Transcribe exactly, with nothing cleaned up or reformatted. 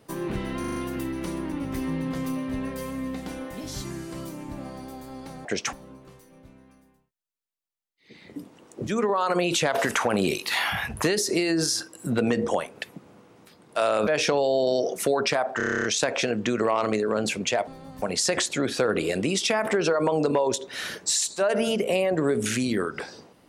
Deuteronomy chapter twenty-eight. This is the midpoint of a special four-chapter section of Deuteronomy that runs from chapter twenty-six through thirty. And these chapters are among the most studied and revered